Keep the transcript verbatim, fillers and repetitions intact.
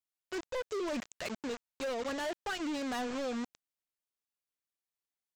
What do you expect, Monsieur, when I find you in my room?